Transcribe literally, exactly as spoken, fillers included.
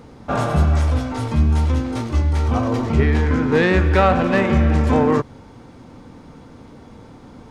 Out here they've got a name for